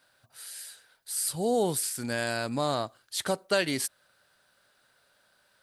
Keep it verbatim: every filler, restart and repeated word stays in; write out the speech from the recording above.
そうっすね。まあ、叱ったり